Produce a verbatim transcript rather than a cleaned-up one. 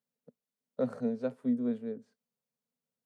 Aham, já fui duas vezes.